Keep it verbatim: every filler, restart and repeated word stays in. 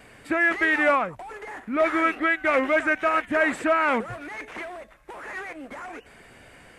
See you, B D I. Logo and Gringo, Residente Sound.